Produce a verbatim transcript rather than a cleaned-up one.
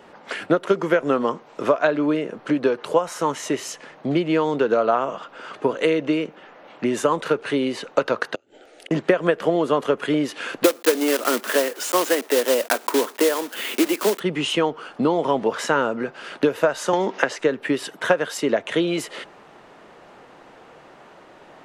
Notre gouvernement va allouer plus de trois cent six millions de dollars pour aider les entreprises autochtones. Ils permettront aux entreprises d'obtenir un prêt sans intérêt à court terme et des contributions non remboursables de façon à ce qu'elles puissent traverser la crise